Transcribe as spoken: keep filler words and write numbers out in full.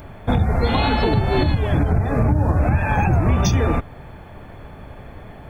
As we cheer